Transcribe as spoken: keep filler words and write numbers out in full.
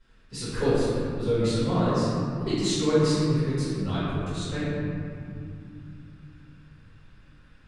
This, of course, was only surmise, and it destroyed the significance of the nine-quarter statement.